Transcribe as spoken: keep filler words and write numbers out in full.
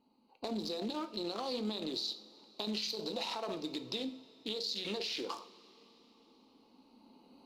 Amdan-a yenɣa iman-is, annect-a d leḥram deg ddin i as-yenna ccix.